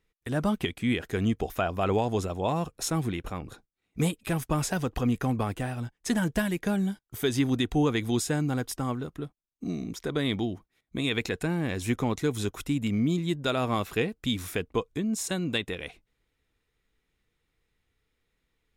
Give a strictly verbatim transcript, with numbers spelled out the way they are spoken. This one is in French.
La Banque Q est reconnue pour faire valoir vos avoirs sans vous les prendre. Mais quand vous pensez à votre premier compte bancaire, tu sais, dans le temps à l'école, là, vous faisiez vos dépôts avec vos scènes dans la petite enveloppe. Là. Hum, c'était bien beau. Mais avec le temps, ce vieux compte-là vous a coûté des milliers de dollars en frais, puis vous ne faites pas une scène d'intérêt.